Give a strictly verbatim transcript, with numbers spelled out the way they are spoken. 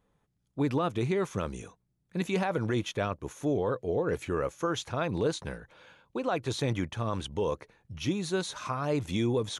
We'd love to hear from you. And if you haven't reached out before, or if you're a first-time listener, we'd like to send you Tom's book, Jesus' High View of Scripture.